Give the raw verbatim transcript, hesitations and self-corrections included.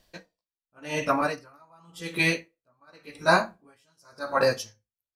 અને તમારે જણાવવાનું છે કે તમારે કેટલા ક્વેશ્ચન સાચા પડ્યા છે।